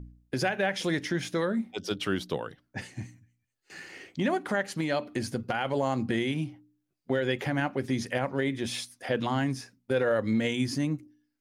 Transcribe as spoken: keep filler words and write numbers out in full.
Is that actually a true story? It's a true story. You know what cracks me up is the Babylon Bee, where they come out with these outrageous headlines that are amazing.